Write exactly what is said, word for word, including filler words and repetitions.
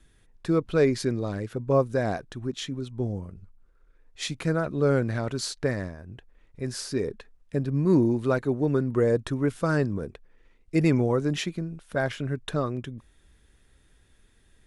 to a place in life above that to which she was born. She cannot learn how to stand and sit and move like a woman bred to refinement, any more than she can fashion her tongue to